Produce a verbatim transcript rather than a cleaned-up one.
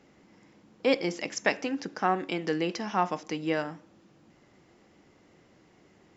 it is expecting to come in the later half of the year